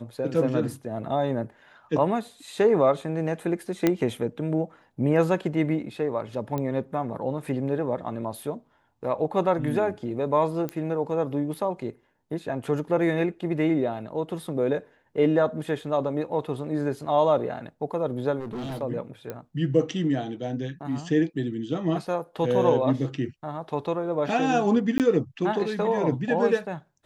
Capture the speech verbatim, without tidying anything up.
E, Sen, tabii canım. senarist yani, aynen. E, Ama şey var, şimdi Netflix'te şeyi keşfettim. Bu Miyazaki diye bir şey var. Japon yönetmen var. Onun filmleri var, animasyon. Ya o kadar güzel hmm. ki ve bazı filmleri o kadar duygusal ki. Hiç yani çocuklara yönelik gibi değil yani. Otursun böyle elli altmış yaşında adam bir otursun izlesin ağlar yani. O kadar güzel ve Ha, duygusal bir, yapmış ya. bir bakayım yani. Ben de bir Aha. seyretmedim henüz ama Mesela Totoro e, bir var. bakayım. Aha, Totoro ile Ha, başlayabilirsin. onu biliyorum. Ha Totoro'yu işte biliyorum. o. Bir de O böyle işte.